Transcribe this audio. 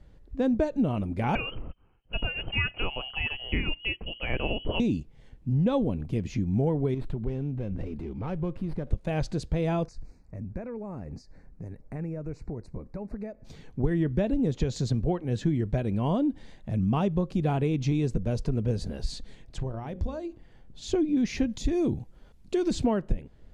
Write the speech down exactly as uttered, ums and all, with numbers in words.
than betting on them, guys. No one gives you more ways to win than they do. MyBookie's got the fastest payouts and better lines than any other sportsbook. Don't forget, where you're betting is just as important as who you're betting on, and my bookie dot a g is the best in the business. It's where I play, so you should too. Do the smart thing.